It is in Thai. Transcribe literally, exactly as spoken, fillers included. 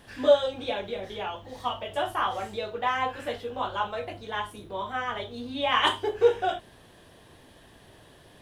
เมืองเดี่ยวเดี่ยวเดี่ยวกูขอเป็นเจ้าสาววันเดียวกูได้กูใส่ชุดหมอลำมาตั้งแต่กีฬาสีม.ห้าอะไรอีเหี้ย